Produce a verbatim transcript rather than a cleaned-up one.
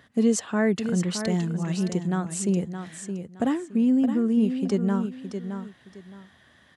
It is hard to understand why he did not see it, but I really believe he did not.